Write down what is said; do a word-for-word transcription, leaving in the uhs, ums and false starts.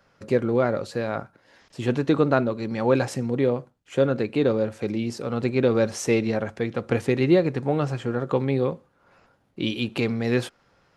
cualquier lugar. O sea, si yo te estoy contando que mi abuela se murió, yo no te quiero ver feliz o no te quiero ver seria al respecto. Preferiría que te pongas a llorar conmigo y, y que me des